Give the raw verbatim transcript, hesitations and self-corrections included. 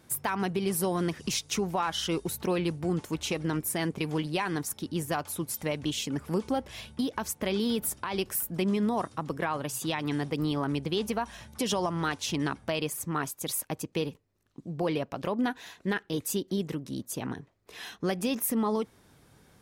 ста мобилизованных из Чувашии устроили бунт в учебном центре в Ульяновске из-за отсутствия обещанных выплат. И австралиец Алекс де Минор обыграл россиянина Даниила Медведева в тяжелом матче на Пэрис Мастерс. А теперь более подробно на эти и другие темы. Владельцы молочных